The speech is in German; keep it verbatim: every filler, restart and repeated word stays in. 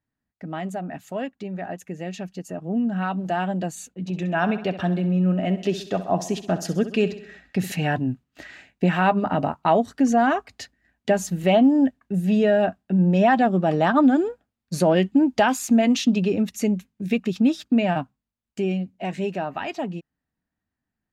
gemeinsamen Erfolg, den wir als Gesellschaft jetzt errungen haben, darin, dass die Dynamik der Pandemie nun endlich doch auch sichtbar zurückgeht, gefährden. Wir haben aber auch gesagt, dass wenn wir mehr darüber lernen sollten, dass Menschen, die geimpft sind, wirklich nicht mehr den Erreger weitergeben,